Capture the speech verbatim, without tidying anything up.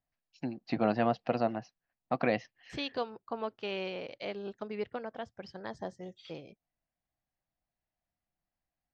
Mm, Si conocí a más personas, ¿no crees? Sí, como, como que el convivir con otras personas hace que,